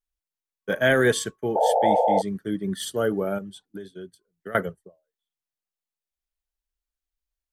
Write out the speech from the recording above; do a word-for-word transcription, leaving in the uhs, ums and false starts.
The area supports species including slow worms, lizards, and dragonflies.